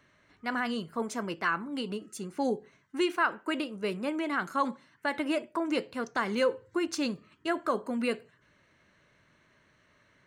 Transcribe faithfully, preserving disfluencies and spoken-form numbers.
Năm hai nghìn không trăm mười tám, Nghị định Chính phủ vi phạm quy định về nhân viên hàng không và thực hiện công việc theo tài liệu, quy trình, yêu cầu công việc